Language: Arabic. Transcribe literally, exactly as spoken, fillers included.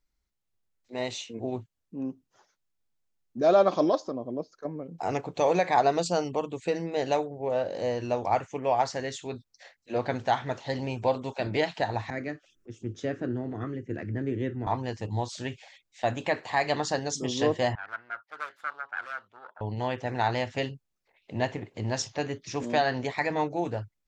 ماشي قول. مم. لا لا انا خلصت انا خلصت كمل. انا كنت اقول لك على مثلا برضو فيلم، لو آه، لو عارفه اللي هو عسل اسود، اللي هو كان بتاع احمد حلمي، برضو كان بيحكي على حاجه مش متشافه، ان هو معامله الاجنبي غير معامله المصري. فدي كانت حاجه مثلا الناس مش بالظبط. شايفاها لما ابتدى يتسلط عليها الضوء، او ان هو يتعمل عليها فيلم. الناس الناس ابتدت تشوف مم. فعلا دي حاجه موجوده.